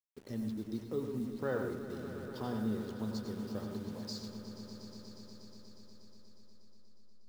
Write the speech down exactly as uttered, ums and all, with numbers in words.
It ends with the open prairie theme, pioneers once again traveling west.